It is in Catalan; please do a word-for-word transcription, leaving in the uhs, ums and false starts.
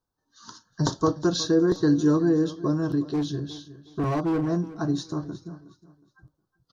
Es pot percebre que el jove és bona riqueses, probablement aristòcrata.